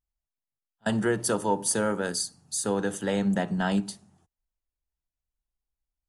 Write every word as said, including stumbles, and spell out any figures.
Hundreds of observers saw the flame that night.